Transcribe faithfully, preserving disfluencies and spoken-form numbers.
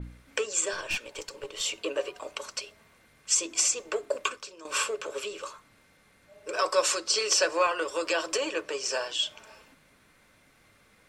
paysage m'était tombé dessus et m'avait emporté. C'est, c'est beaucoup plus qu'il n'en faut pour vivre. Mais encore faut-il savoir le regarder, le paysage.